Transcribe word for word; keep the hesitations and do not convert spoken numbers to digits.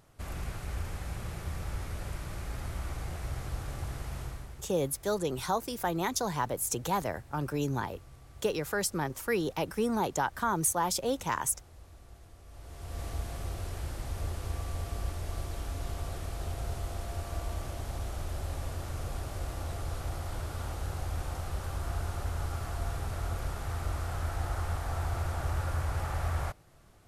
Kids building healthy financial habits together on Greenlight. Get your first month free at greenlight.com slash ACAST.